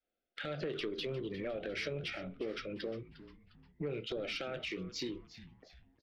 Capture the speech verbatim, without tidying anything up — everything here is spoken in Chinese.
它在酒精饮料的生产过程中用作杀菌剂。